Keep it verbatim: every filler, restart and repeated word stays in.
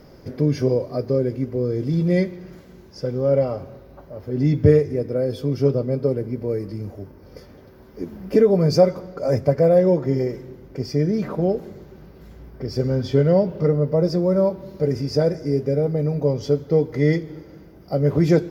Tuyo a todo el equipo del I N E, saludar a, a Felipe y a través suyo también todo el equipo de Itinju. Quiero comenzar a destacar algo que, que se dijo, que se mencionó, pero me parece bueno precisar y detenerme en un concepto que a mi juicio